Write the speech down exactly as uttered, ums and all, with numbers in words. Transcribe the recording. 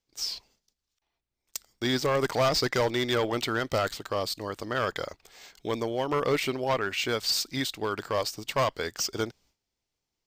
These are the classic El Niño winter impacts across North America. When the warmer ocean water shifts eastward across the tropics, it